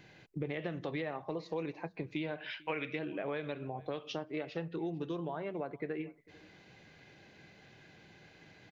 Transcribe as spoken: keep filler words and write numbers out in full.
بني ادم طبيعي خلاص، هو اللي بيتحكم فيها، هو اللي بيديها الاوامر، المعطيات، مش عارف ايه، عشان تقوم بدور معين، وبعد كده ايه.